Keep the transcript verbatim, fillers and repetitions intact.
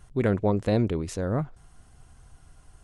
We don't want them, do we, Sarah?